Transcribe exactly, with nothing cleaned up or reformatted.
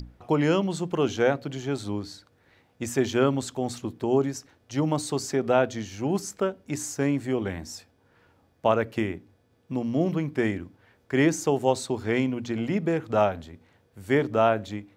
Acolhamos o projeto de Jesus e sejamos construtores de uma sociedade justa e sem violência, para que, no mundo inteiro, cresça o vosso reino de liberdade, verdade